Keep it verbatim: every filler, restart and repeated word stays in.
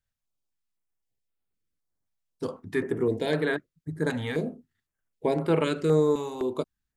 No, te, te preguntaba que la vez que fuiste a la nieve, ¿cuánto rato,